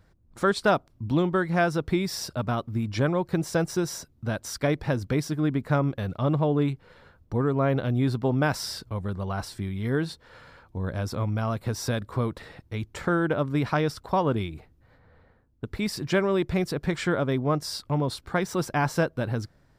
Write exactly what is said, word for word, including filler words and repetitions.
First up, Bloomberg has a piece about the general consensus that Skype has basically become an unholy, borderline unusable mess over the last few years, or as Om Malik has said, quote, a turd of the highest quality. The piece generally paints a picture of a once almost priceless asset that has